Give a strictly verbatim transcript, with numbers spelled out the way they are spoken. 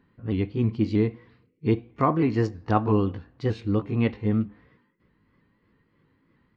یقین کیجئے it probably just doubled just looking at him.